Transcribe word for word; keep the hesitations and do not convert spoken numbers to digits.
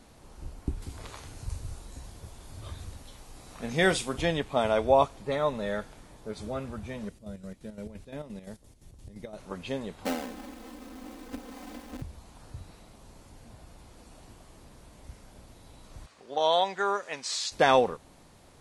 And here's Virginia pine. I walked down there. There's one Virginia pine right there. And I went down there and got Virginia pine. Longer and stouter.